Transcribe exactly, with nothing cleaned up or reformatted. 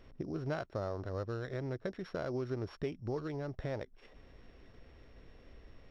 It was not found, however, and the countryside was in a state bordering on panic.